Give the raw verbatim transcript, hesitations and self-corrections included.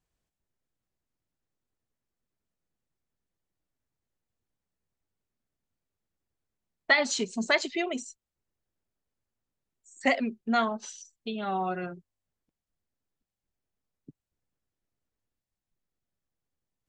Sete? São sete filmes? Se... Nossa senhora.